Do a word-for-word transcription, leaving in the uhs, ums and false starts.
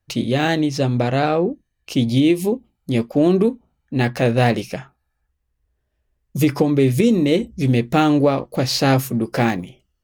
yaani zambarau, kijivu, nyekundu na kadhalika. Vikombe vinne vimepangwa kwa safu dukani.